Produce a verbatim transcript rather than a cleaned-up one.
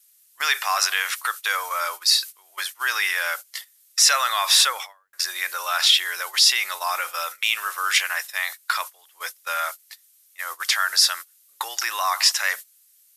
really positive. Crypto uh, was was really uh, selling off so hard at the end of last year that we're seeing a lot of uh, mean reversion, I think, coupled with uh, you know return to some Goldilocks type